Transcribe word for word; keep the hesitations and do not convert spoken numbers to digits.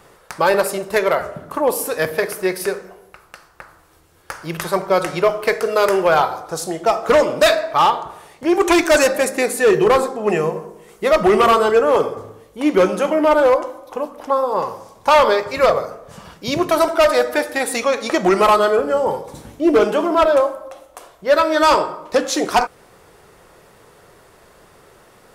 마이너스 인테그랄 크로스 에프엑스 디엑스 이부터 삼까지 이렇게 끝나는 거야. 됐습니까? 그런데 봐. 일부터 이까지 에프엑스 디엑스의 노란색 부분이요. 얘가 뭘 말하냐면은 이 면적을 말해요. 그렇구나. 다음에 이리 와봐요. 이부터 삼까지 에프엑스 디엑스 이거 이게 뭘 말하냐면요. 이 면적을 말해요. 얘랑 얘랑 대칭 같